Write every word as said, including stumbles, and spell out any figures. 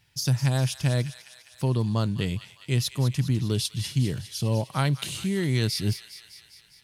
It's the hashtag Photo Monday. It's going to be listed here. So I'm curious if